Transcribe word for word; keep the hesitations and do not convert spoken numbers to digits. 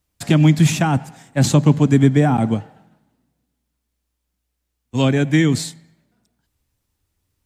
que é muito chato, é só para eu poder beber água. Glória a Deus.